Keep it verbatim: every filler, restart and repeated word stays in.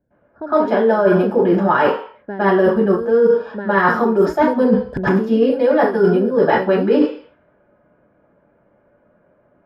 không trả lời những cuộc điện thoại và lời khuyên đầu tư mà không được xác minh, thậm chí nếu là từ những người bạn quen biết.